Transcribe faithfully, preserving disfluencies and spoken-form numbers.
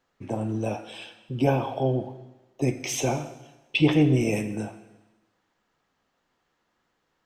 dans la Garontexa pyrénéenne.